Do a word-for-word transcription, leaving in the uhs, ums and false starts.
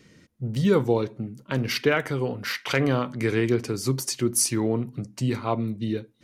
Wir wollten eine stärkere und strenger geregelte Substitution, und die haben wir.